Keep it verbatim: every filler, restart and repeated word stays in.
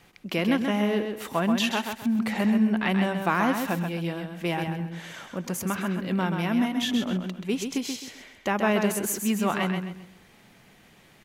Generell Freundschaften können eine Wahlfamilie werden und das machen immer mehr Menschen und wichtig dabei, das ist wie so ein